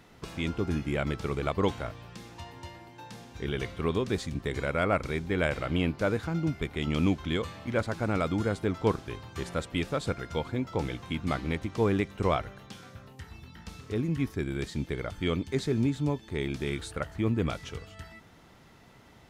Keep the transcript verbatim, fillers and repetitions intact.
por ciento del diámetro de la broca. El electrodo desintegrará la red de la herramienta dejando un pequeño núcleo y las acanaduras del corte. Estas piezas se recogen con el kit magnético ElectroArc. El índice de desintegración es el mismo que el de extracción de machos.